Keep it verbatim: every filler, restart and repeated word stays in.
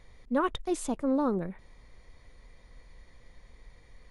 Not a second longer.